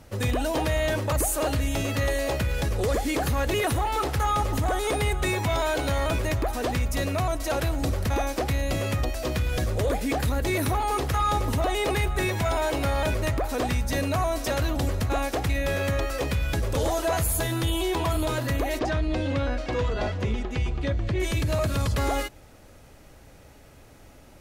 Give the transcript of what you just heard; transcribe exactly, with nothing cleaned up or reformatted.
दिल में बसली रे ओही खरी हम तो भइनी दीवाना देखली जे नजर उठा के ओही खरी हम तो भइनी दीवाना देखली जे नजर उठा के तोरा से नीमन रे जनुआ तोरा दीदी के फिगर